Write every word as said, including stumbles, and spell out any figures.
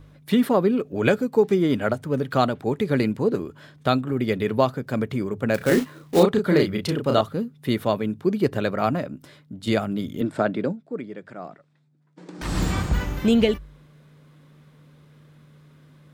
ஃபீஃபாவில் உலகக்கோப்பையை நடத்துவதற்கான போட்டிகளின் போது தங்களுடைய நிர்வாக கமிட்டி உறுப்பினர்கள் ஓட்டுகளை விற்றிருப்பதாக ஃபீஃபாவின் புதிய தலைவரான ஜியான்னி இன்ஃபான்டினோ கூறியிருக்கிறார். நீங்கள்